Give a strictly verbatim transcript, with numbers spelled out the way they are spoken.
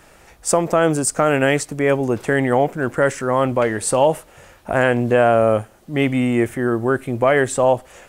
Sometimes it's kind of nice to be able to turn your opener pressure on by yourself, and uh, maybe if you're working by yourself,